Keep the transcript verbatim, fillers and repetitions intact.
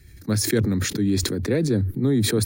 атмосферном, что есть в отряде, ну и все остальное.